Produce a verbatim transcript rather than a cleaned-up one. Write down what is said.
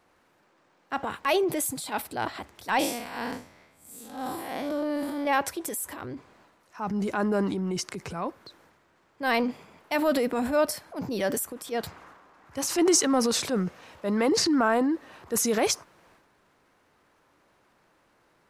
Aber ein Wissenschaftler hat gleich äh, der Arthritis kam. Haben die anderen ihm nicht geglaubt? Nein, er wurde überhört und niederdiskutiert. Das finde ich immer so schlimm, wenn Menschen meinen, dass sie recht